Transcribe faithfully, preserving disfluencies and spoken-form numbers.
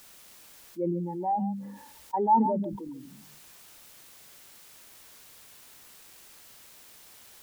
Y al inhalar, alarga tu columna.